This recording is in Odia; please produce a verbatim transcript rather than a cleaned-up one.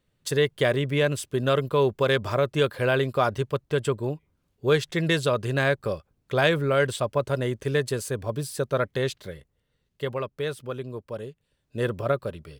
ମ୍ୟାଚ୍‌ରେ କ୍ୟାରିବିଆନ୍ ସ୍ପିନର୍‌ଙ୍କ ଉପରେ ଭାରତୀୟ ଖେଳାଳିଙ୍କ ଆଧିପତ୍ୟ ଯୋଗୁଁ ୱେଷ୍ଟଇଣ୍ଡିଜ୍ ଅଧିନାୟକ କ୍ଲାଇଭ୍ ଲୟଡ୍ ଶପଥ ନେଇଥିଲେ ଯେ ସେ ଭବିଷ୍ୟତର ଟେଷ୍ଟରେ କେବଳ ପେସ୍ ବୋଲିଂ ଉପରେ ନିର୍ଭର କରିବେ ।